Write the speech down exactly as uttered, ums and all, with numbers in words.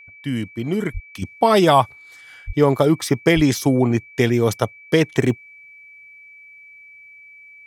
tyyppi Nyrkkipaja, jonka yksi pelisuunnittelijoista Petri